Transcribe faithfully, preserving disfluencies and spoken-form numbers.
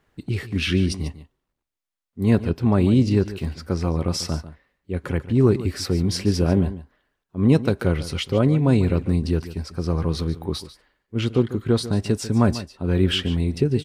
их к жизни. «Нет, это мои детки», — сказала роса. «Я кропила их своими слезами». «А мне так кажется, что они мои родные детки», — сказал розовый куст. «Вы же только крестный отец и мать, одарившие моих деточек